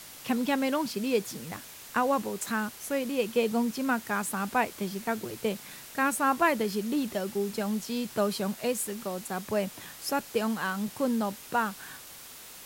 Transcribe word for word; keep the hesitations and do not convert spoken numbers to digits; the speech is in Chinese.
欠欠的拢是你的钱啦，啊，我无差，所以你会加讲即马加三百，就是到月底加三百，就是立德牛种子，图上 S 五十八，雪中红、昆六百。